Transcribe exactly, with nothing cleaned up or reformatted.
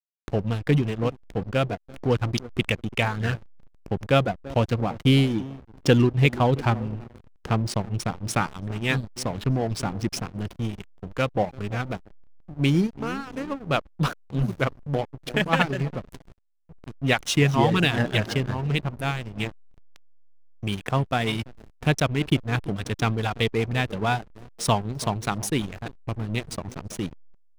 ผมอ่ะก็อยู่ในรถผมก็แบบกลัวทำผิดผิดกติกานะผมก็แบบพอจังหวะที่จะลุ้นให้เขาทำทำสองสามสามอะไรเงี้ยสองชั่วโมงสามสิบสามนาทีผมก็บอกเลยนะแบบมีมากเลยแบบแบบบอกชาวบ้านเลยแบบอยากเชียร์น้องมันอ่ะอยากเชียร์น้องไม่ให้ทำได้อย่างเงี้ยมีเข้าไปถ้าจำไม่ผิดนะผมอาจจะจำเวลาเป๊ะๆไม่ได้แต่ว่าสอง สอง สาม สี่ฮะประมาณเนี้ยสอง สาม สี่